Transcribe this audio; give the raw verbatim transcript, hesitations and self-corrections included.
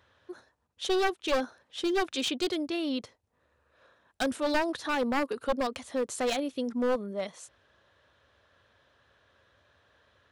She loved you. She loved you. She did indeed. And for a long time, Margaret could not get her to say anything more than this.